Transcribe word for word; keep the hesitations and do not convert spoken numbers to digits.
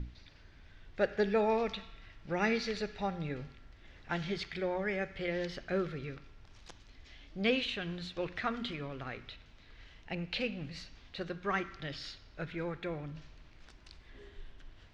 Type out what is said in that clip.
But the Lord rises upon you, and his glory appears over you. Nations will come to your light, and kings to the brightness of your dawn.